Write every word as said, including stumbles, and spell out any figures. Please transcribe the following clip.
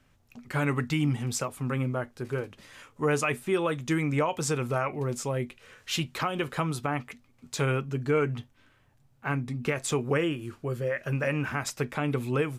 kind of redeem himself and bring him back to good. Whereas I feel like doing the opposite of that, where it's like she kind of comes back to the good and gets away with it and then has to kind of live